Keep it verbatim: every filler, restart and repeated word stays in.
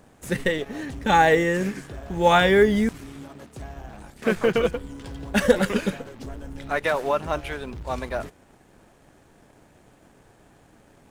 Say, Kyan, why are you? I got one hundred and oh, I got.